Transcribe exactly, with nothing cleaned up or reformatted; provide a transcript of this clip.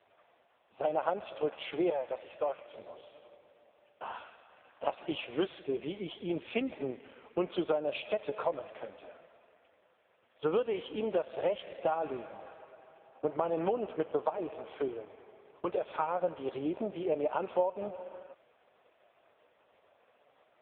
Seine Hand drückt schwer, dass ich seufzen muss. Ach, dass ich wüsste, wie ich ihn finden und zu seiner Stätte kommen könnte. So würde ich ihm das Recht darlegen und meinen Mund mit Beweisen füllen und erfahren die Reden, die er mir antworten